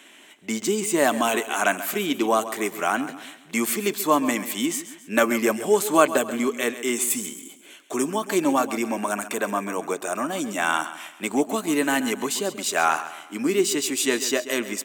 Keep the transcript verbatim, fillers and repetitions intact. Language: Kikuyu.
D Js ya mari aran Freed wa Cleveland, Dio Phillips wa Memphis, na William Hoss wa W L A C. Kuri mwaka ino wa ngiri imwe magana kenda ma mirongo itano na inya niguo kwagire na nyimbo cia mbica imwe iria cia social cia Elvis